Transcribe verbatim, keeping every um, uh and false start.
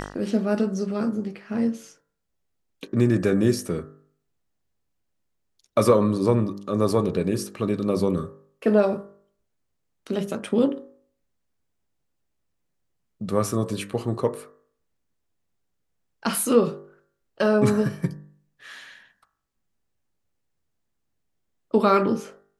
Welcher war denn so wahnsinnig heiß? Nee, nee, der nächste. Also am Sonn an der Sonne, der nächste Planet an der Sonne. Genau. Vielleicht Saturn? Du hast ja noch den Spruch im Kopf. Ach so. Ähm, Uranus.